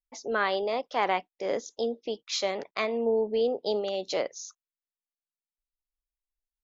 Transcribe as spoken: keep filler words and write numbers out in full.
as minor characters in fiction and moving images.